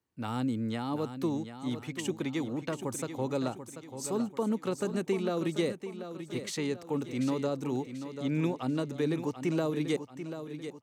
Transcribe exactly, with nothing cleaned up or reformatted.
ನಾನ್ ಇನ್ಯಾವತ್ತೂ ಈ ಭಿಕ್ಷುಕರಿಗೆ ಊಟ ಕೊಡ್ಸಕ್ ಹೋಗಲ್ಲ. ಸ್ವಲ್ಪನೂ ಕೃತಜ್ಞತೆ ಇಲ್ಲ ಅವ್ರಿಗೆ. ಭಿಕ್ಷೆ ಎತ್ಕೊಂಡು ತಿನ್ನೋದಾದ್ರೂ ಇನ್ನೂ ಅನ್ನದ್ ಬೆಲೆ ಗೊತ್ತಿಲ್ಲ ಅವ್ರಿಗೆ.